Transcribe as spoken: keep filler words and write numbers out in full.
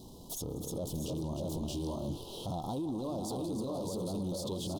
for the F and G line. F and G line. Uh, I didn't realize. I didn't realize there was a new station.